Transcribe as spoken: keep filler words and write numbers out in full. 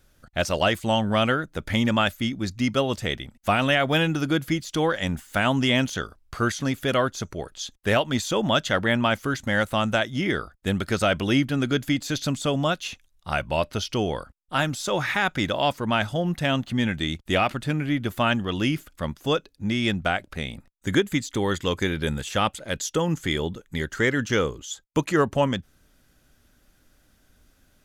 As a lifelong runner, the pain in my feet was debilitating. Finally, I went into the Good Feet store and found the answer: Personally Fit Arch Supports. They helped me so much I ran my first marathon that year. Then because I believed in the Good Feet system so much, I bought the store. I'm so happy to offer my hometown community the opportunity to find relief from foot, knee, and back pain. The Good Feet store is located in the shops at Stonefield near Trader Joe's. Book your appointment